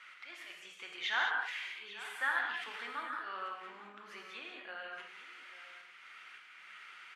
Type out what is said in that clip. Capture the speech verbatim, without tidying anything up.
Ça existait déjà, et ça, il faut vraiment que vous nous aidiez. Euh,